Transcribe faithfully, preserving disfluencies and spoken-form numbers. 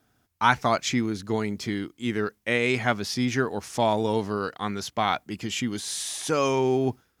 I thought she was going to either A, have a seizure or fall over on the spot because she was so